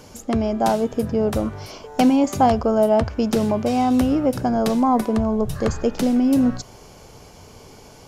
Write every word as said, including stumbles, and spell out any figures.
izlemeye davet ediyorum. Emeğe saygı olarak videomu beğenmeyi ve kanalıma abone olup desteklemeyi unutmayın.